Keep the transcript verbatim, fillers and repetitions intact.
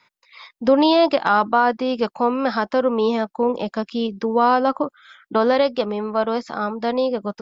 ދުނިޔޭގެ އާބާދީގެ ކޮންމެ ހަތަރު މީހަކުން އެކަކީ ދުވާލަކު ޑޮލަރެއްގެ މިންވަރުވެސް އާމްދަނީގެ ގޮތުން